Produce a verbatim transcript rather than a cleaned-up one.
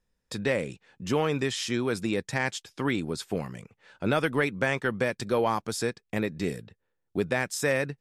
Today, joined this shoe as the attached three was forming. Another great banker bet to go opposite, and it did. With that said,